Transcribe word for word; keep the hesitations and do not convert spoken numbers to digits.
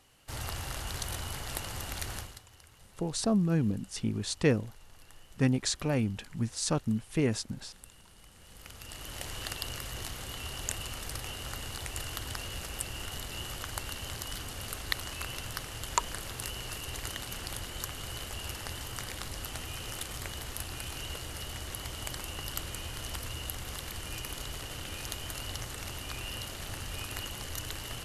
For some moments he was still, then exclaimed with sudden fierceness,